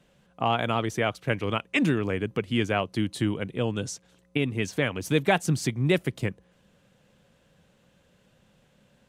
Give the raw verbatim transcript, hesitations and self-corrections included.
Uh, and obviously Alex Pietrangelo, not injury related, but he is out due to an illness in his family. So they've got some significant